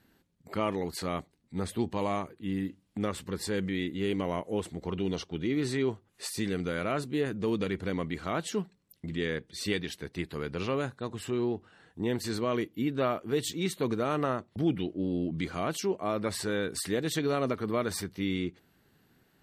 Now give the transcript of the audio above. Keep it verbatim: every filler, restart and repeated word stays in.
Karlovca nastupala i nasuprot sebi je imala osmu kordunašku diviziju s ciljem da je razbije, da udari prema Bihaću, gdje je sjedište Titove države, kako su ju Njemci zvali, i da već istog dana budu u Bihaću, a da se sljedećeg dana, dakle dvadeset